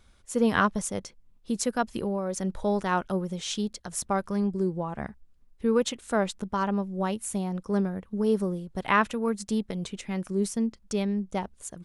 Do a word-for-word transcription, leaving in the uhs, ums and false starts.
Sitting opposite, he took up the oars and pulled out over the sheet of sparkling blue water, through which at first the bottom of white sand glimmered wavily but afterwards deepened to translucent, dim depths of